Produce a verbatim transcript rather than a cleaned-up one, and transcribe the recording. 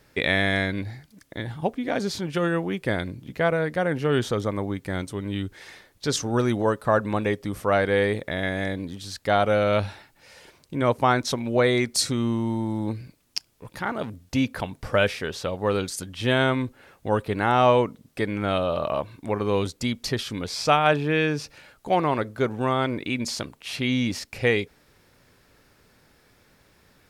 And, and hope you guys just enjoy your weekend. You gotta gotta enjoy yourselves on the weekends when you just really work hard Monday through Friday, and you just gotta, you know, find some way to kind of decompress yourself, whether it's the gym, working out, getting uh, one of those deep tissue massages, going on a good run, eating some cheesecake.